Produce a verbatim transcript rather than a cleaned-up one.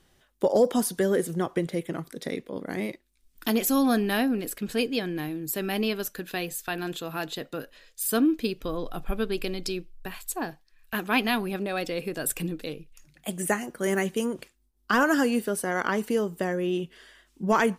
But all possibilities have not been taken off the table, right? And it's all unknown. It's completely unknown. So many of us could face financial hardship, but some people are probably going to do better. Uh, right now, we have no idea who that's going to be. Exactly. And I think, I don't know how you feel, Sarah. I feel very, what I